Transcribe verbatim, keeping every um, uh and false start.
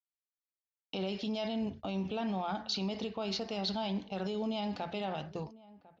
Eraikinaren oinplanoa simetrikoa izateaz gain, erdigunean kapera bat du.